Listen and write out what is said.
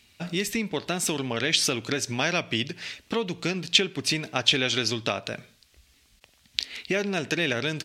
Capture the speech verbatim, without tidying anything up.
este important să urmărești să lucrezi mai rapid, producând cel puțin aceleași rezultate. Iar în al treilea rând,